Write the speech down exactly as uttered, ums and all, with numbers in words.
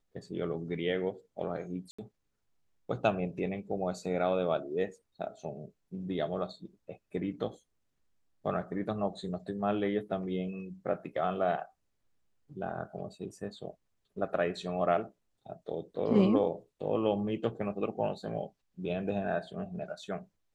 qué sé yo, los griegos o los egipcios, pues también tienen como ese grado de validez. O sea, son, digámoslo así, escritos. Bueno, escritos no, si no estoy mal, ellos también practicaban la, la ¿cómo se dice eso? La tradición oral. O sea, todo, todo sí. lo, todos los mitos que nosotros conocemos vienen de generación en generación.